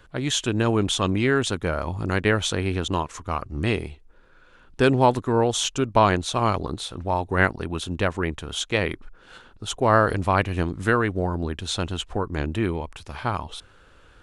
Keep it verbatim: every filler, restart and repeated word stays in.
I used to know him some years ago, and I dare say he has not forgotten me." Then, while the girls stood by in silence, and while Grantley was endeavoring to escape, the squire invited him very warmly to send his portmanteau up to the house.